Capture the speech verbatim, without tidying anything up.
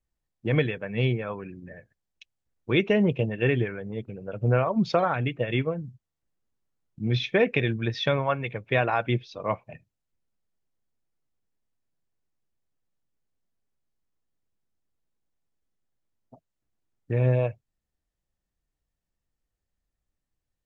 ايام اليابانيه وال... وايه تاني كان غير اليابانيه كنا بنلعب؟ كنا بنلعب مصارعه عليه تقريبا. مش فاكر البلاي ستيشن واحد كان فيه العاب ايه بصراحه يعني. ياه.